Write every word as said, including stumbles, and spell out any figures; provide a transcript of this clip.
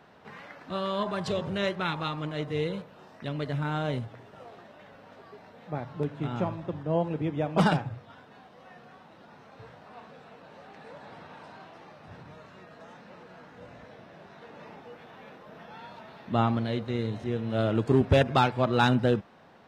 Ờ, bạn chụp này bà bà mình ấy thế,ยังไม่จะให้បាទដូចជាចំទំនងរបៀបយ៉ាងម៉េចបាទបាទមិនអីទេជាងលោកគ្រូពេទ្យបាទគាត់ឡើងទៅ